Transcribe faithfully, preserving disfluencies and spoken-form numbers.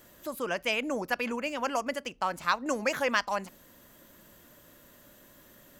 สุดๆแล้วเจ๊หนูจะไปรู้ได้ไงว่ารถมันจะติดตอนเช้าหนูไม่เคยมาตอน